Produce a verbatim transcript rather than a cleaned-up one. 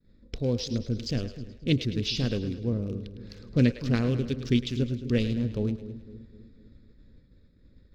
portion of himself into the shadowy world, when a crowd of the creatures of his brain are going